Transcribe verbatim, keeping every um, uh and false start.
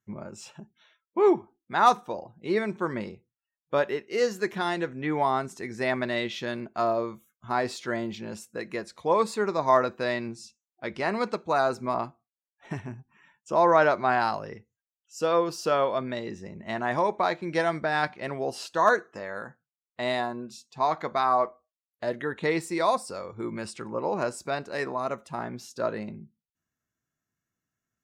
It was. Woo! Mouthful, even for me. But it is the kind of nuanced examination of high strangeness that gets closer to the heart of things. Again with the plasma. It's all right up my alley. So, so amazing. And I hope I can get them back, and we'll start there and talk about Edgar Cayce also, who Mister Little has spent a lot of time studying.